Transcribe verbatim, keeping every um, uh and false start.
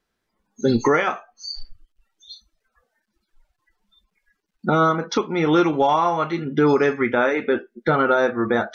than grout. Um, it took me a little while. I didn't do it every day, but done it over about